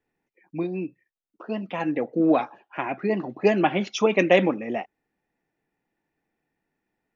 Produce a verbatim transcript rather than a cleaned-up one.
มึงเพื่อนกันเดี๋ยวกูอะหาเพื่อนของเพื่อนมาให้ช่วยกันได้หมดเลยแหละ